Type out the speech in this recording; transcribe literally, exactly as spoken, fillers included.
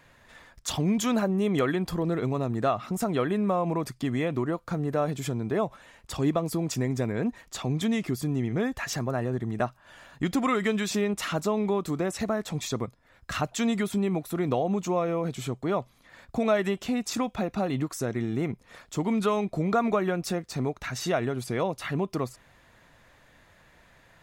정준한님 열린 토론을 응원합니다. 항상 열린 마음으로 듣기 위해 노력합니다 해주셨는데요. 저희 방송 진행자는 정준희 교수님임을 다시 한번 알려드립니다. 유튜브로 의견 주신 자전거 두 대 세발 청취자분, 갓준희 교수님 목소리 너무 좋아요 해주셨고요. 콩아이디 케이 칠오팔팔이육사일님, 조금 전 공감 관련 책 제목 다시 알려주세요. 잘못 들었어요.